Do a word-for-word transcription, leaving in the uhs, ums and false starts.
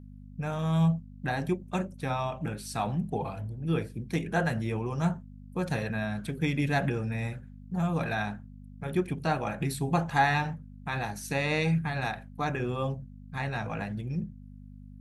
Nó đã giúp ích cho đời sống của những người khiếm thị rất là nhiều luôn á. Có thể là trước khi đi ra đường này, nó gọi là nó giúp chúng ta gọi là đi xuống bậc thang, hay là xe, hay là qua đường, hay là gọi là những